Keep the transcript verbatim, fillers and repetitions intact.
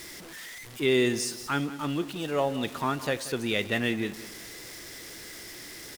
is I'm, I'm looking at it all in the context of the identity that